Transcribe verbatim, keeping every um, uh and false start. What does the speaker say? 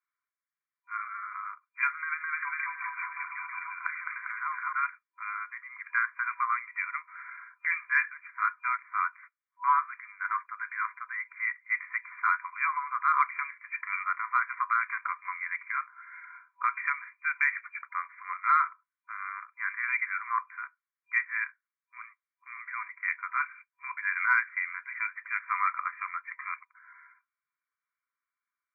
Yazın eve eve çok çok çok çok çok çok çok taşınıyorum. Haftada dediğim gibi derslere falan gidiyorum. Günde üç saat, dört saat. Bazı günler haftada bir, haftada iki, yedi sekiz saat oluyor. Onda da akşamüstü çıkıyorum zaten. Sadece sabah erken kalkmam gerekiyor. Akşamüstü beş buçuktan sonra e, yani eve geliyorum altı. Gece on bir on ikiye kadar mobilyamı, her şeyimi, dışarı çıkacaksam arkadaşlarımla çıkıyorum.